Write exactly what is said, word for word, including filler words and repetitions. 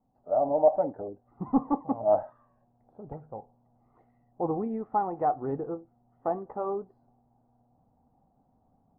I don't know my friend code. Oh. uh, so difficult. Well, the Wii U finally got rid of friend codes.